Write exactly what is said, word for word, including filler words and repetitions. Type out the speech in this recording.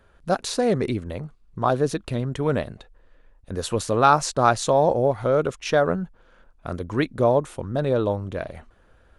That same evening my visit came to an end, and this was the last I saw or heard of Charon and the Greek god for many a long day.